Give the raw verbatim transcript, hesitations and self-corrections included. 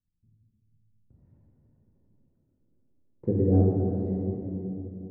चलिए आप पूछिए।